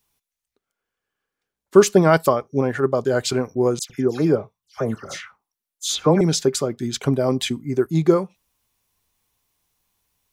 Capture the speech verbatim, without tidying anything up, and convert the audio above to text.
First thing I thought when I heard about the accident was the Alita plane crash. So many mistakes like these come down to either ego